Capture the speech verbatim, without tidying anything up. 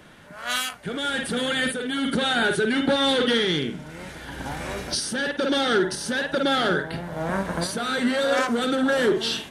Come on, Tony, it's a new class, a new ball game. Set the mark, set the mark. Side hill, run the ridge.